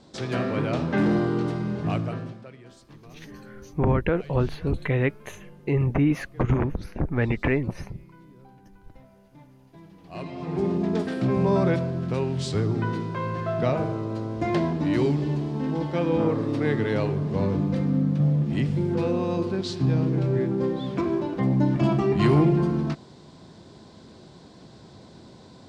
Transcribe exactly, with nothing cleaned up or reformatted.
Water also collects in these grooves when it rains. Al seu cap i un mocador negre al coll i faldes llargues i un